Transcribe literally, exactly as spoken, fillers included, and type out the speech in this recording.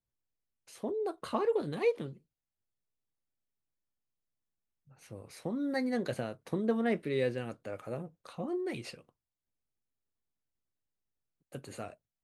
そんな変わることないのに。そう、そんなになんかさ、とんでもないプレイヤーじゃなかったらか変わんないでしょ。だってさ、